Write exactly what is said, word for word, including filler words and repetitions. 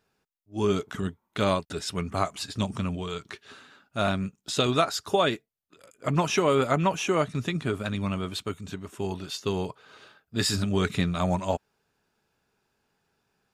work regardless when perhaps it's not going to work. Um, so that's quite. I'm not sure. I'm not sure I can think of anyone I've ever spoken to before that's thought this isn't working. I want off.